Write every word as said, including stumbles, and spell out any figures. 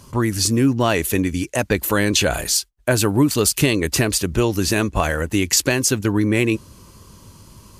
breathes new life into the epic franchise as a ruthless king attempts to build his empire at the expense of the remaining